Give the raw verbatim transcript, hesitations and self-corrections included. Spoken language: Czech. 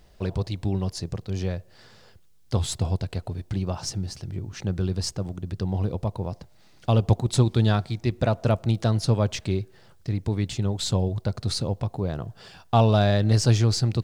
po té půlnoci, protože to z toho tak jako vyplývá, si myslím, že už nebyli ve stavu, kdyby to mohli opakovat. Ale pokud jsou to nějaký ty pratrapný tancovačky, který povětšinou jsou, tak to se opakuje. No. Ale nezažil jsem to